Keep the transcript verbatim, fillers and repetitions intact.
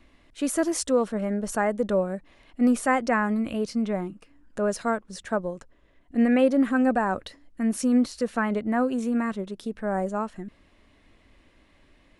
She set a stool for him beside the door, and he sat down and ate and drank, though his heart was troubled, and the maiden hung about, and seemed to find it no easy matter to keep her eyes off him.